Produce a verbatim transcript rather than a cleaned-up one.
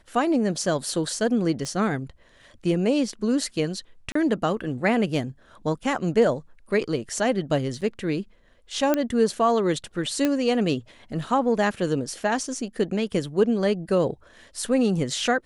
Finding themselves so suddenly disarmed, the amazed Blueskins turned about and ran again, while Cap'n Bill, greatly excited by his victory, shouted to his followers to pursue the enemy and hobbled after them as fast as he could make his wooden leg go, swinging his sharp